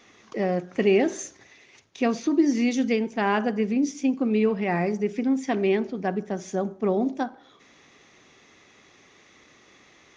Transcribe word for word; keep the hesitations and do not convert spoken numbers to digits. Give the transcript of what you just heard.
uh, três, que é o subsídio de entrada de vinte e cinco mil reais de financiamento da habitação pronta